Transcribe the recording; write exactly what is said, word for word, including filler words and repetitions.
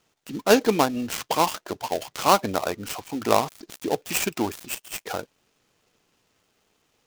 Die im allgemeinen Sprachgebrauch tragende Eigenschaft von Glas ist die optische Durchsichtigkeit.